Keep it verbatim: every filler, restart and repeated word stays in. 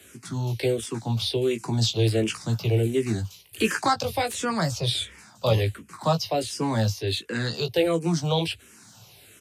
muito quem eu sou como pessoa e como esses dois anos refletiram na minha vida. E que quatro fases são essas? Olha, que quatro fases são essas? Uh, eu tenho alguns nomes